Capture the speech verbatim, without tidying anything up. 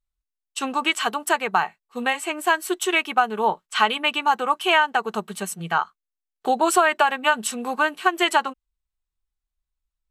중국이 자동차 개발, 구매, 생산, 수출의 기반으로 자리매김하도록 해야 한다고 덧붙였습니다. 보고서에 따르면 중국은 현재 자동